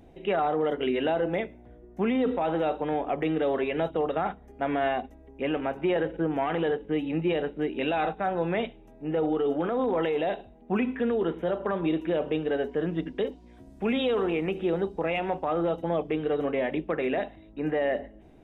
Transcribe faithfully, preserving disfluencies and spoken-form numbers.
இயற்கை ஆர்வலர்கள் எல்லாருமே புலியை பாதுகாக்கணும் அப்படிங்கிற ஒரு எண்ணத்தோடு தான் நம்ம எல்லா மத்திய அரசு, மாநில அரசு, இந்திய அரசு எல்லா அரசாங்கமுமே இந்த ஒரு உணவு வலையில புலிக்குன்னு ஒரு சிறப்பிடம் இருக்கு அப்படிங்கிறத தெரிஞ்சுக்கிட்டு புலியோட எண்ணிக்கையை வந்து குறையாம பாதுகாக்கணும் அப்படிங்கறதனுடைய அடிப்படையில இந்த